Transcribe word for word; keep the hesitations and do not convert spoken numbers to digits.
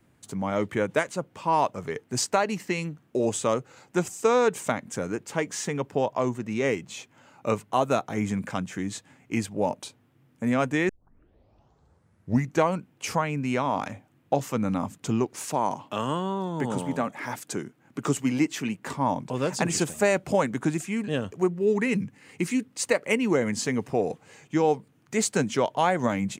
to myopia. That's a part of it. The study thing also. The third factor that takes Singapore over the edge of other Asian countries is what? Any ideas? We don't train the eye often enough to look far. Oh. Because we don't have to. Because we literally can't. Oh, that's and it's a fair point, because if you, yeah. we're walled in. If you step anywhere in Singapore, your distance, your eye range